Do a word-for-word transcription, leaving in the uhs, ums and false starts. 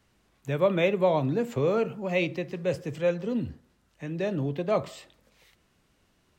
Det var mer vanlig før å heite etter besteforeldrene enn det er nå til dags.